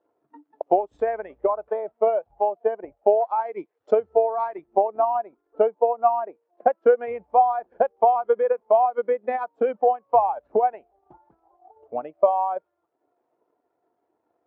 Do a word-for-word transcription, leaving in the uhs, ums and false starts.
four seventy, got it there first, four seventy, four eighty, two four eighty, four ninety, two four ninety, at two million five, at five a bit, at five a bit now, two point five, twenty, twenty-five,